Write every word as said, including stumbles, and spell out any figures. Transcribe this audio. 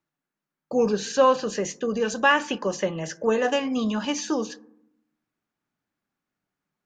Cursó sus estudios básicos en la Escuela del Niño Jesús.